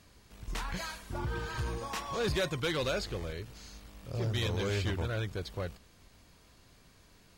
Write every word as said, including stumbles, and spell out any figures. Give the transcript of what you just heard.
Well, he's got the big old Escalade. He could be in there shooting it. I think that's quite...